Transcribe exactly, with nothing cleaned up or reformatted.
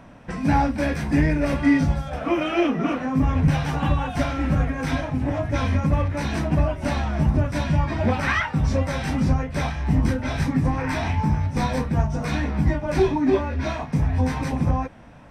Nawet ty robisz. Ja mam zachować, a mi zagrać w młota, kawałka trąbacza. Szota kurzajka, idzie na chuj fajna. Co oznacza, że nie ma chuj fajna.